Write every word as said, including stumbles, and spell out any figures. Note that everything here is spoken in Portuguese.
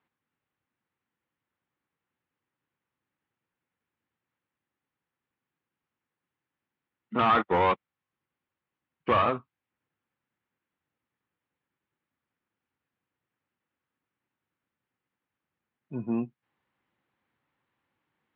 Ah, gosto, claro. Uhum.